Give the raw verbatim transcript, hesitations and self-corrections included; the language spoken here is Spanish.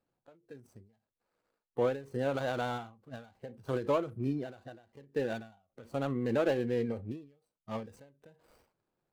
Importante enseñar. Poder enseñar a la, a la- a la gente, sobre todo a los niños, a la, a la gente, a las personas menores, de los niños, adolescentes,